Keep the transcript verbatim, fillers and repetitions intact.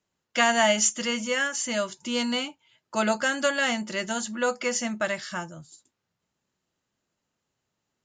Cada estrella se obtiene colocándola entre dos bloques emparejados.